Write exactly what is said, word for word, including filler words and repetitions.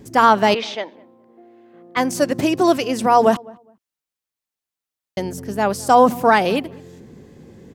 starvation. And so the people of Israel were because they were so afraid